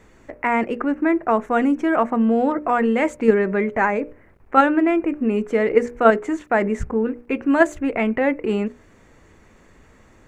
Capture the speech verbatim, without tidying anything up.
and equipment or furniture of a more or less durable type, permanent in nature, is purchased by the school, it must be entered in